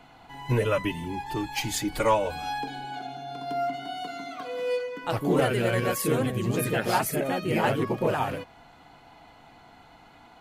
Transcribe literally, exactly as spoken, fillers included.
Nel labirinto ci si trova. A cura della redazione di musica classica di Radio Popolare.